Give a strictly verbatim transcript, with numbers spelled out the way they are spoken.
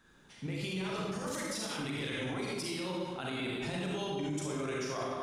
making now the perfect time to get a great deal on a dependable new Toyota truck.